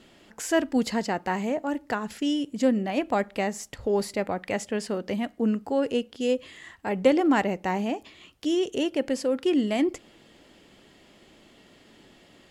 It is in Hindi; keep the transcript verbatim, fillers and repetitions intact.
अक्सर पूछा जाता है और काफ़ी जो नए पॉडकास्ट होस्ट या पॉडकास्टर्स होते हैं उनको एक ये डिलेमा रहता है कि एक एपिसोड की लेंथ